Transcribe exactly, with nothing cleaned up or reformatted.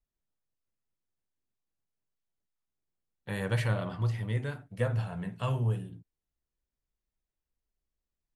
آه، يا باشا محمود حميدة جابها من أول.